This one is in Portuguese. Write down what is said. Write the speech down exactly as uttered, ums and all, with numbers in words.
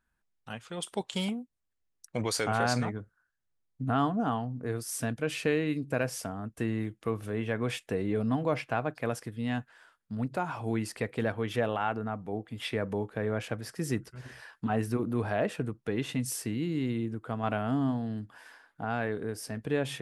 Aí foi aos pouquinhos. Com você não foi Ah, assim, não? amigo. Não, não. Eu sempre achei interessante, provei, já gostei. Eu não gostava aquelas que vinha muito arroz, que é aquele arroz gelado na boca, enchia a boca, eu achava esquisito. Uhum. Mas do, do resto, do peixe em si, do camarão, ah, eu, eu sempre achei